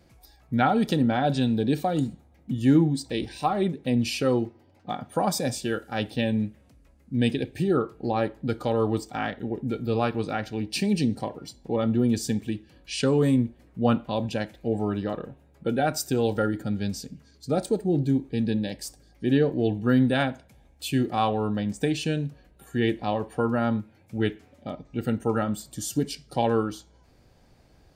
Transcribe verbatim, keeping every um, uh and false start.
Now you can imagine that if I use a hide and show uh, process here, I can make it appear like the color was the, the light was actually changing colors. What I'm doing is simply showing one object over the other, but that's still very convincing. So that's what we'll do in the next video. We'll bring that to our main station, create our program with uh, different programs to switch colors